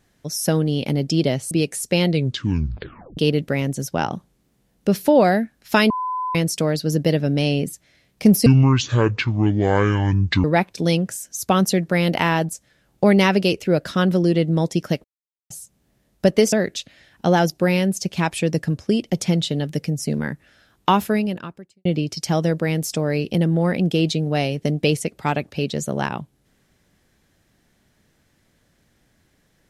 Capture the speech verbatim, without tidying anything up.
Sony and Adidas be expanding to gated brands as well. Before, finding brand stores was a bit of a maze. Consumers had to rely on direct links, sponsored brand ads, or navigate through a convoluted multi-click process. But this search allows brands to capture the complete attention of the consumer, offering an opportunity to tell their brand story in a more engaging way than basic product pages allow.